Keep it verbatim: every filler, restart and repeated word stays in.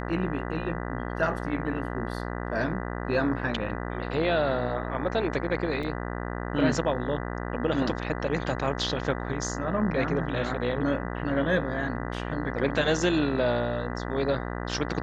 ايه اللي بي... ايه اللي بتعرف تجيب منه فلوس، فاهم؟ دي اهم حاجه يعني. هي عامة انت كده كده ايه، ربنا مم. هيسيبها على الله، ربنا مم. يحطك في الحتة اللي انت هتعرف تشتغل فيها كويس يا رب كده يا كده في عم، الاخر يعني. احنا احنا غلابه يعني، مش حمل طب انت الكلام ده. نازل آه، اسمه ايه ده؟ شو انت كنت